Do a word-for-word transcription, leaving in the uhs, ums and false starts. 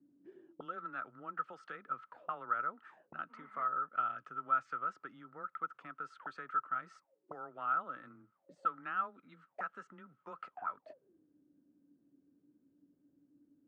live in that wonderful state of Colorado, not too far uh, to the west of us, but you worked with Campus Crusade for Christ for a while, and so now you've got this new book out.